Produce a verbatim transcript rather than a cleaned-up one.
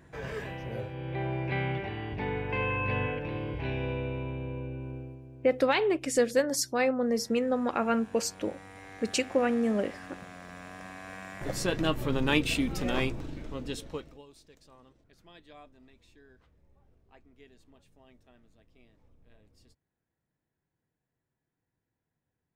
Рятувальники завжди на своєму незмінному аванпосту, в очікуванні лиха.